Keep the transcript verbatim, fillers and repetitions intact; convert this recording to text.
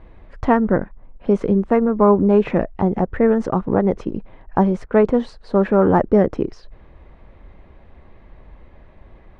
temper, his inflammable nature, and appearance of vanity are his greatest social liabilities.